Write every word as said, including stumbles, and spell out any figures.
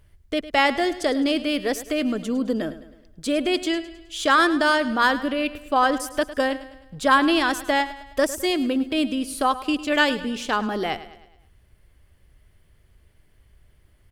ते पैदल चलने दे रस्ते मजूद न, जेह्‌दे च शानदार मार्गरेट फाल्स तक्कर जाने आस्तै दस्सें मिंटें दी सौखी चढ़ाई बी शामल ऐ।